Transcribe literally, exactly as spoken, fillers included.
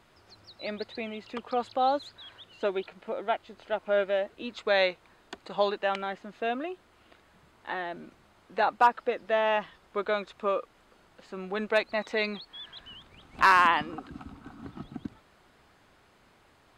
in between these two crossbars, so we can put a ratchet strap over each way to hold it down nice and firmly. Um, that back bit there, we're going to put some windbreak netting and